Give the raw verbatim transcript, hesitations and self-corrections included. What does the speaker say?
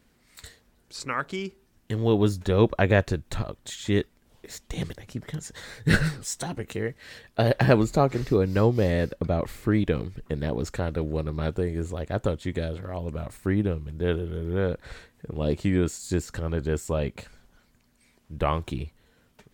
snarky. And what was dope, I got to talk shit. Damn it, I keep stop it, Carrie. I, I was talking to a nomad about freedom, and that was kind of one of my things. Like, I thought you guys were all about freedom and da da da da. And like, he was just kind of just like donkey.